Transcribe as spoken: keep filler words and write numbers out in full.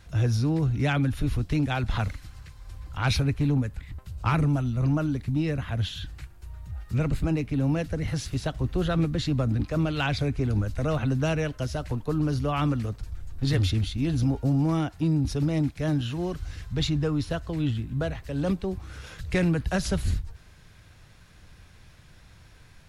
هزوه يعمل فيه فوتينج على البحر عشرة كيلومتر، عرمل رمل كبير حرش، ضرب ثمانية كيلومتر يحس في ساقه توجع ما باش يبندن، كمل العشرة كيلومتر، روح للدار يلقى ساقه الكل مزلوعة من اللطف، جابش يمشي، يلزمه أوموا إن سمان كان جور باش يداوي ساقه ويجي. البارح كلمته كان متأسف